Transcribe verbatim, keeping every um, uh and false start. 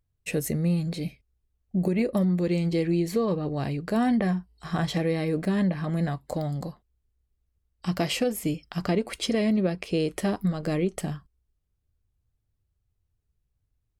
Emishozi mingi guri omu burengye rw'izooba bwa Uganda aha nsharo ya Uganda hamwe na Congo. Akashozi akari kukirayo nibakeeta Margarita.